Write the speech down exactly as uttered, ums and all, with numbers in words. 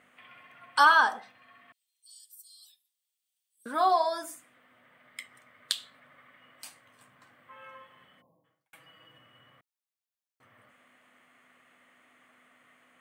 R. Rose.